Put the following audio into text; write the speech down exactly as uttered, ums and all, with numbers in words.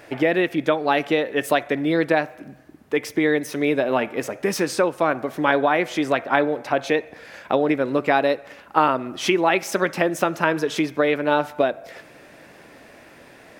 I get it if you don't like it. It's like the near-death experience for me that like is like, this is so fun. But for my wife, she's like, I won't touch it. I won't even look at it. Um, she likes to pretend sometimes that she's brave enough, but